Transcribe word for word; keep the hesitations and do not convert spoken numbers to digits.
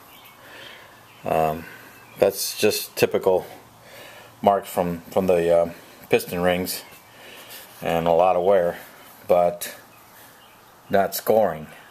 Um, that's just typical marks from from the uh, piston rings and a lot of wear, but not scoring.